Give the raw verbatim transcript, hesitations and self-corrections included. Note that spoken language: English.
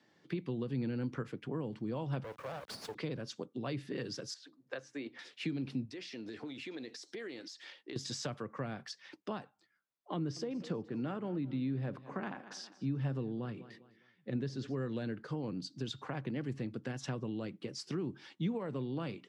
People living in an imperfect world, we all have our cracks. It's okay. That's what life is. That's that's the human condition. The human experience is to suffer cracks. But on the same token, not only do you have cracks, you have a light. And this is where Leonard Cohen's, there's a crack in everything, but that's how the light gets through. You are the light